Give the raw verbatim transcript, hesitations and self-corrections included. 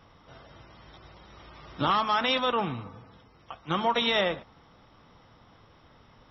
நாம் அனைவரும் நம்முடைய